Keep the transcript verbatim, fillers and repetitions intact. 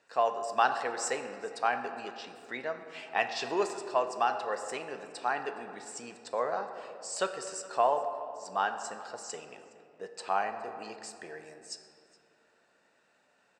called Zman Chereseinu, the time that we achieve freedom, and Shavuos is called Zman Toraseinu, the time that we receive Torah. Sukkot is called Zman Simchaseinu, the time that we experience